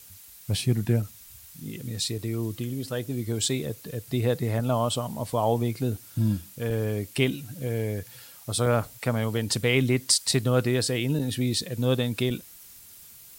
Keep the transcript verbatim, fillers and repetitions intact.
Hvad siger du der? Jamen, jeg siger, det er jo delvist rigtigt. Vi kan jo se, at, at det her, det handler også om at få afviklet mm. øh, gæld. Øh, og så kan man jo vende tilbage lidt til noget af det, jeg sagde indledningsvis, at noget af den gæld